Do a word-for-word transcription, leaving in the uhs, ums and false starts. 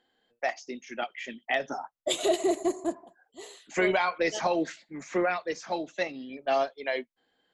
best introduction ever. throughout this whole throughout this whole thing, uh, you know,